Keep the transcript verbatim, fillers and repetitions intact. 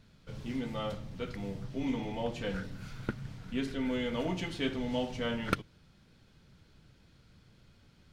Именно этому умному молчанию. Если мы научимся этому молчанию, то